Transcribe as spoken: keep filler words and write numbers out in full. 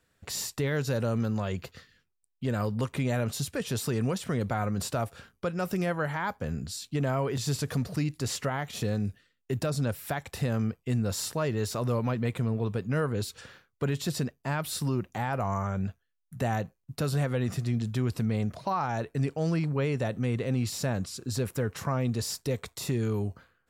stares at him and like, you know, looking at him suspiciously and whispering about him and stuff, but nothing ever happens. You know, it's just a complete distraction. It doesn't affect him in the slightest, although it might make him a little bit nervous, but it's just an absolute add-on that doesn't have anything to do with the main plot. And the only way that made any sense is if they're trying to stick to